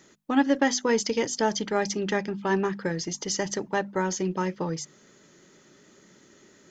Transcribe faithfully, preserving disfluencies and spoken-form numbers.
One of the best ways to get started writing Dragonfly macros is to set up web browsing by voice.